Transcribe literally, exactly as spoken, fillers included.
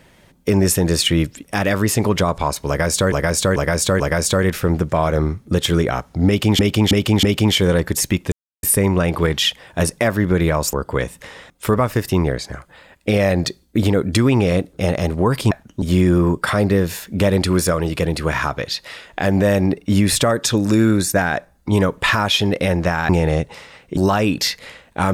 in this industry at every single job possible. Like I started, like I started, like I started, like I started from the bottom, literally up, making, making, making, making sure that I could speak the same language as everybody else I work with for about fifteen years now. And, you know, doing it and, and working, you kind of get into a zone and you get into a habit. And then you start to lose that, you know, passion and that in it, light. Um,